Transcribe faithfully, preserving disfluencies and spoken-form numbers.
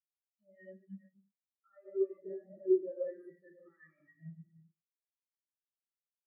And I would definitely go into the line.